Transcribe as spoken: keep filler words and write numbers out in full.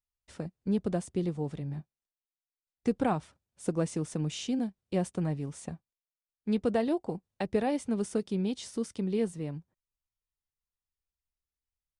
не подоспели вовремя. «Ты прав», — согласился мужчина и остановился. Неподалеку, опираясь на высокий меч с узким лезвием,